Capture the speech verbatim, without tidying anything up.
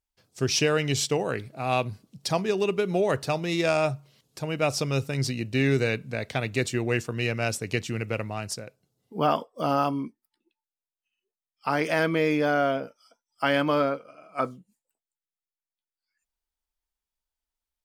for sharing your story. Um, tell me a little bit more. Tell me, uh, tell me about some of the things that you do that, that kind of get you away from E M S, that get you in a better mindset. Well, um, I am a, uh, I am a, a,